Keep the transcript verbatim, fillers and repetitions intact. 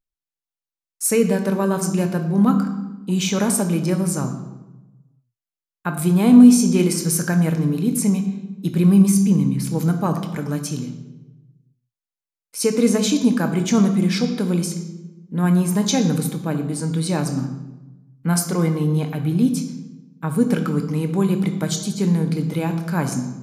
Саида оторвала взгляд от бумаг и еще раз оглядела зал. Обвиняемые сидели с высокомерными лицами и прямыми спинами, словно палки проглотили. Все три защитника обреченно перешептывались, но они изначально выступали без энтузиазма, настроенные не обелить, а выторговать наиболее предпочтительную для дриад казнь.